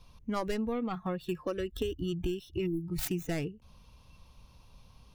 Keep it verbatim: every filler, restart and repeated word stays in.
নৱেম্বৰ মাহৰ শেষলৈকে ই দেশ এৰি গুচি যায়।